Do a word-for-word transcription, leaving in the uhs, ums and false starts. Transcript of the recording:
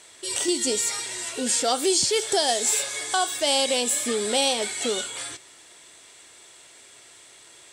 Kids, o Jovens Titãs. Oferecimento.